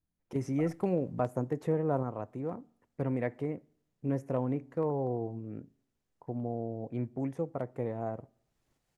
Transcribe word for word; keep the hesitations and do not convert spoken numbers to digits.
que sí es como bastante chévere la narrativa, pero mira que nuestro único mm, como impulso para crear